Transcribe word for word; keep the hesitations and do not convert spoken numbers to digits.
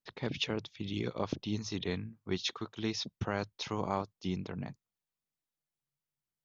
It captured video of the incident, which quickly spread throughout the internet.